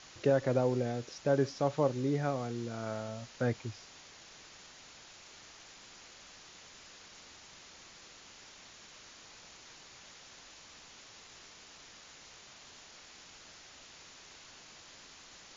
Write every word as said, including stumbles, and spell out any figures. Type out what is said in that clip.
كده كدولة تستاهل السفر ليها ولا فاكس؟